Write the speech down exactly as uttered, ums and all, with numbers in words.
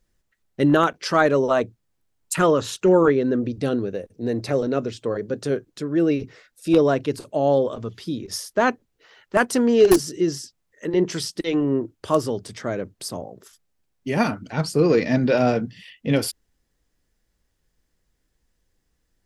and not try to like tell a story and then be done with it and then tell another story, but to to really feel like it's all of a piece. That that to me is is an interesting puzzle to try to solve. Yeah, absolutely. And uh, you know,